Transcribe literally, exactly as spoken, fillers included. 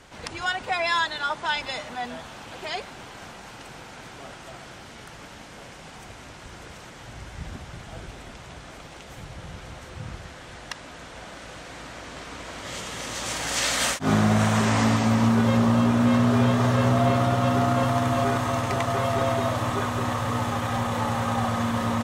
If you want to carry on, and I'll find it, and then, okay?